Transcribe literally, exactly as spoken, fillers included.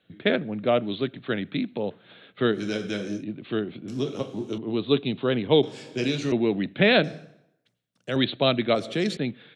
repent when God was looking for any people, for the, the, for was looking for any hope that Israel will repent and respond to God's chastening.